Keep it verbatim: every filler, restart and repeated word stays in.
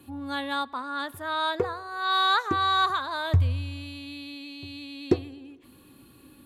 ngara pa